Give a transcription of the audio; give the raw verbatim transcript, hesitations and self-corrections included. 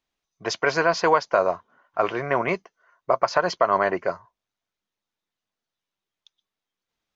Després de la seva estada al Regne Unit, va passar a Hispanoamèrica.